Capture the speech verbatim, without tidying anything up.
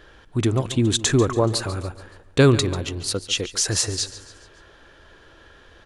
We do not use two at once, however. Don't imagine such excesses.